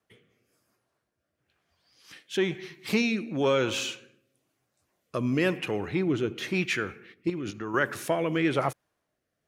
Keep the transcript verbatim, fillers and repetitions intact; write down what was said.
See, he was a mentor. He was a teacher. He was direct. Follow me as I